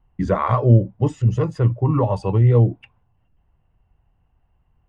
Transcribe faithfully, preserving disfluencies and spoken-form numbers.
يزعقوا، بص مسلسل كله عصبيه و...